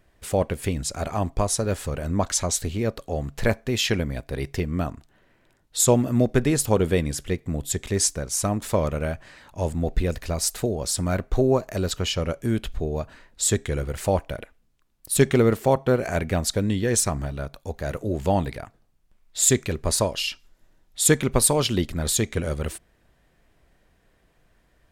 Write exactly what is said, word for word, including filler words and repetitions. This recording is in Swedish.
Farter finns är anpassade för en maxhastighet om trettio kilometer i timmen. Som mopedist har du väjningsplikt mot cyklister samt förare av mopedklass två som är på eller ska köra ut på cykelöverfarter. Cykelöverfarter är ganska nya i samhället och är ovanliga. Cykelpassage. Cykelpassage liknar cykelöverfarter.